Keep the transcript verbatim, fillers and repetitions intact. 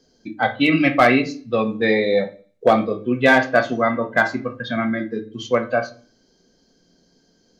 Aquí en mi país, donde cuando tú ya estás jugando casi profesionalmente, tú sueltas